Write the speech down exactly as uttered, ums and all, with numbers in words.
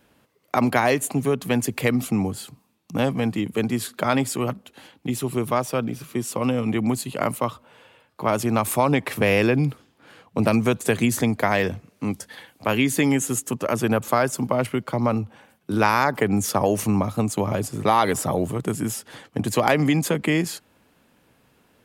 am geilsten wird, wenn sie kämpfen muss. Ne? Wenn die, wenn die es gar nicht so hat, nicht so viel Wasser, nicht so viel Sonne und die muss sich einfach quasi nach vorne quälen und dann wird der Riesling geil. Und bei Riesling ist es total, also in der Pfalz zum Beispiel kann man Lagensaufen machen, so heißt es, Lagesaufe. Das ist, wenn du zu einem Winzer gehst